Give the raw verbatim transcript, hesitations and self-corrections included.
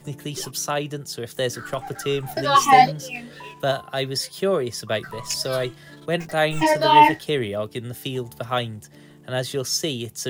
technically subsidence or if there's a proper term for these things, but I was curious about this, so I went down to the River Ceiriog in the field behind, and as you'll see, it's a